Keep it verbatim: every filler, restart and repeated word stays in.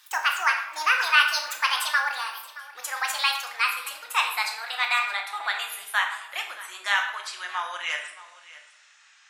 To kasiwa nevamwe vake muchikwata chemawarriors muchirongwa chelive talk nhasi tiri kutarisa zvinoreva danho ratorwa nezifa rekudzinga kochi wemawarriors.